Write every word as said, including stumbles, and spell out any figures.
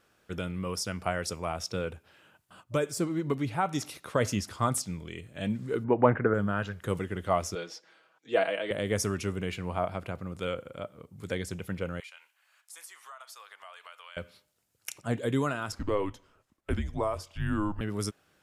than most empires have lasted. But so, we, but we have these crises constantly, and what one could have imagined COVID could have caused this. Yeah, I, I guess a rejuvenation will have to happen with a uh, with I guess a different generation. Since you've brought up Silicon Valley, by the way, I, I do want to ask about. I think last year, maybe it was